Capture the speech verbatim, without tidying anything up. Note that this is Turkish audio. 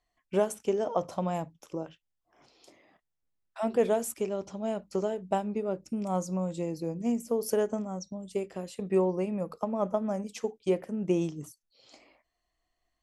Rastgele atama yaptılar. Kanka rastgele atama yaptılar. Ben bir baktım Nazmi Hoca yazıyor. Neyse o sırada Nazmi Hoca'ya karşı bir olayım yok. Ama adamla hani çok yakın değiliz.